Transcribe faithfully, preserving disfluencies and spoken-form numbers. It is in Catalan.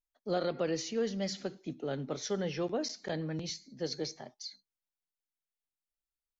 La reparació és més factible en persones joves que en meniscs desgastats.